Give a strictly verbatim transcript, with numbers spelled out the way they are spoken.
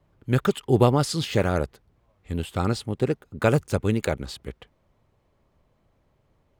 مےٚ کھژ اوباما سٕنز شرارت ہندوستانس متعلق غلط زبٲنی کرنس پیٹھ۔